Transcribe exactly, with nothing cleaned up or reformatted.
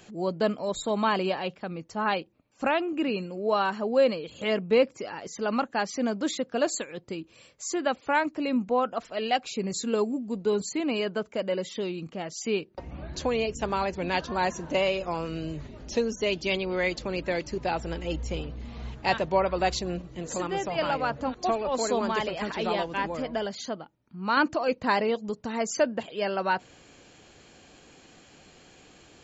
waddan oo Soomaaliya ay ka mid tahay. Frank Green waa haweeney xeer beegti ah isla markaasina dusha kala socotay sida Franklin Board of Elections loogu guddoonsiinayo dadka dhalashooyinkaasi. twenty-eight Somalis were naturalized today on Tuesday, January twenty-third, two thousand eighteen. At the Board of Election in Columbus, Ohio. Total of forty-one different countries all over the world. Maanta ay taariikhdu tahay saddex iyo labaatan